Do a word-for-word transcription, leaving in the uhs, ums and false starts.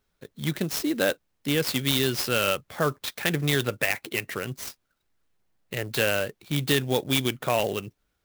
You can see that the S U V is uh, parked kind of near the back entrance. And uh, he did what we would call an